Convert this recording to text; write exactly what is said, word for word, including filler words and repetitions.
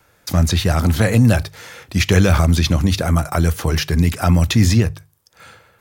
zwanzig Jahren verändert. Die Ställe haben sich noch nicht einmal alle vollständig amortisiert.